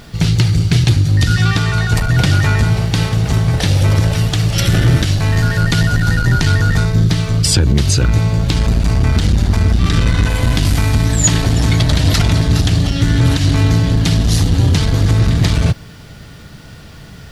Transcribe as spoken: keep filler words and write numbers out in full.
Sedmica.